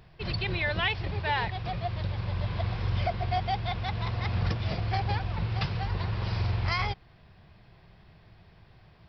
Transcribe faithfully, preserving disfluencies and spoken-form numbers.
You need to give me your license back.